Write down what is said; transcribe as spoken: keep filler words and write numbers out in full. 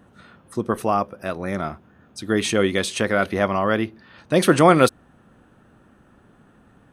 Flip or Flop Atlanta. It's a great show. You guys should check it out if you haven't already. Thanks for joining us.